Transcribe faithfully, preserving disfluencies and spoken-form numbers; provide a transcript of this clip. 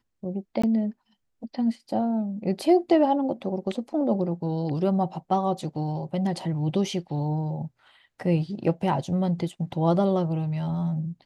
우리 때는 학창 시절 이 체육대회 하는 것도 그렇고 소풍도 그렇고 우리 엄마 바빠가지고 맨날 잘 못 오시고 그 옆에 아줌마한테 좀 도와달라 그러면